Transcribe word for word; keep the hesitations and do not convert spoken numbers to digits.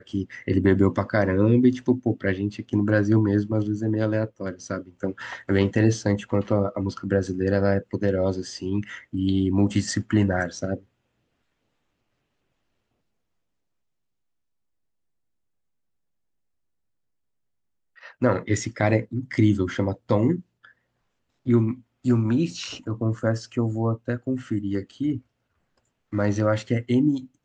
que ele bebeu pra caramba e, tipo, pô, pra gente aqui no Brasil mesmo, às vezes é meio aleatório, sabe? Então, é bem interessante quanto a, a música brasileira, ela é poderosa, assim, e multidisciplinar, sabe? Não, esse cara é incrível, chama Tom, e o, e o Mitch, eu confesso que eu vou até conferir aqui, mas eu acho que é M.